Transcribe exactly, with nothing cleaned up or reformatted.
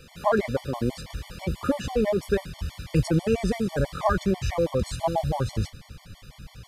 part of the funds, and crucially notes that it's amazing that a cartoon show of small horses